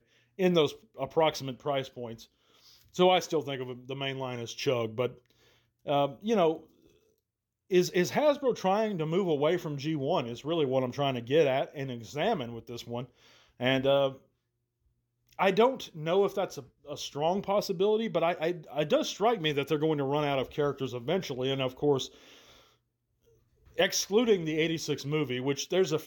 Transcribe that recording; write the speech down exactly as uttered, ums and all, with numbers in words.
in those approximate price points. So I still think of the main line as Chug. But, um, you know, is, is Hasbro trying to move away from G one is really what I'm trying to get at and examine with this one. And uh, I don't know if that's a, a strong possibility, but I, I, it does strike me that they're going to run out of characters eventually. And, of course, excluding the eighty-six movie, which there's a